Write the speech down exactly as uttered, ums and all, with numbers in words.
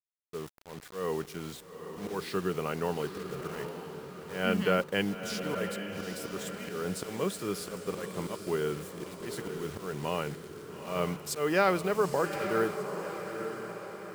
of Cointreau, which is more sugar than I normally put in the drink. And mm-hmm. uh, and she likes drinks that are sweeter, and so most of the stuff that I come up with is basically with her in mind. Um, so yeah, I was never a bartender. It,